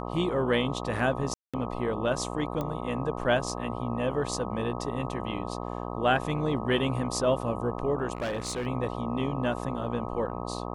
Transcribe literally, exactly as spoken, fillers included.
He arranged to have his name appear less frequently in the press, and he never submitted to interviews, laughingly ridding himself of reporters by asserting that he knew nothing of importance.